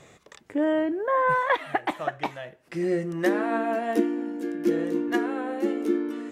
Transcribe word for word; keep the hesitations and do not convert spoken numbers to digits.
Good night. Yeah, it's called Good Night. Good night. Good night.